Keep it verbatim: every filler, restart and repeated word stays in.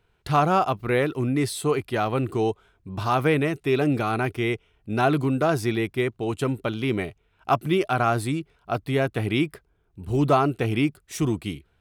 اٹھارہ اپریل انیس سو اکیاون کو بھاوے نے تلنگانہ کے نلگنڈہ ضلع کے پوچم پلی میں اپنی اراضی عطیہ تحریک بھودان تحریک شروع کی.